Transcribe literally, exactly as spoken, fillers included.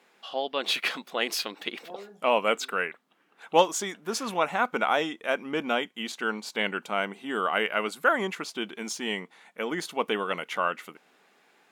whole bunch of complaints from people. Oh, that's great. Well, see, this is what happened. I, at midnight Eastern Standard Time here, I, I was very interested in seeing at least what they were going to charge for the